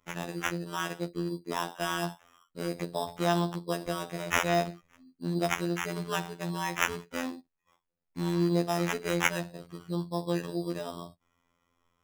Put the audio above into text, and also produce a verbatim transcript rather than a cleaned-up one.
para almacenar de tu placa, eh, que posteamos tu cuenta va a crecer, las soluciones mágicas no existen. Me parece que eso es un poco el rubro